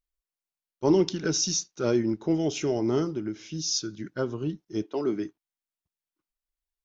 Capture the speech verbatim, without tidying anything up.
Pendant qu'il assiste à une convention en Inde, le fils du Havri est enlevé.